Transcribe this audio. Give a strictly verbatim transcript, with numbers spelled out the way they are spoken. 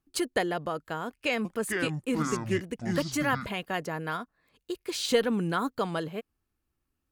کچھ طلبہ کا کیمپس کے ارد گرد کچرا پھینکا جانا ایک شرمناک عمل ہے۔